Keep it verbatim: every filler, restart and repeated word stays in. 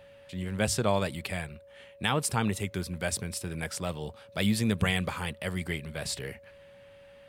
You've invested all that you can. Now it's time to take those investments to the next level by using the brand behind every great investor.